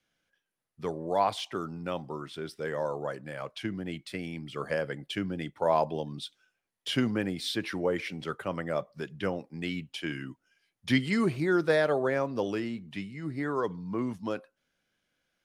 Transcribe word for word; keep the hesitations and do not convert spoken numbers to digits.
the roster numbers as they are right now. Too many teams are having too many problems. Too many situations are coming up that don't need to. Do you hear that around the league? Do you hear a movement